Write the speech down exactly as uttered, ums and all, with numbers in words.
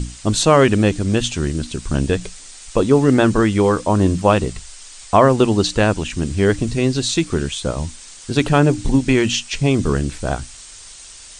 I'm sorry to make a mystery, Mister Prendick, but you'll remember you're uninvited. Our little establishment here contains a secret or so. There's a kind of Bluebeard's chamber, in fact.